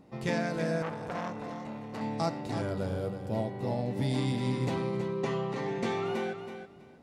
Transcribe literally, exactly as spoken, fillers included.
Quelle époque, à quelle époque on vit?